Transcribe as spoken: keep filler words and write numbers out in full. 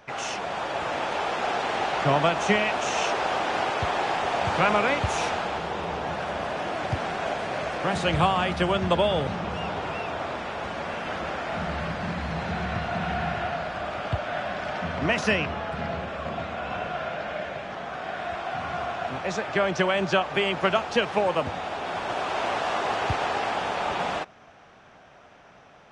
Kovacic. Kramaric. Pressing high to win the ball. Messi. Is it going to end up being productive for them?